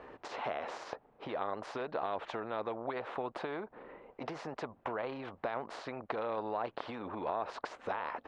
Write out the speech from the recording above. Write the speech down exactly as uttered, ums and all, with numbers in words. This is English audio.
"Tess," he answered after another whiff or two, "it isn't a brave, bouncing girl like you who asks that.